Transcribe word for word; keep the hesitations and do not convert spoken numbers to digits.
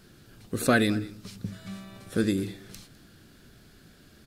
We're fighting for the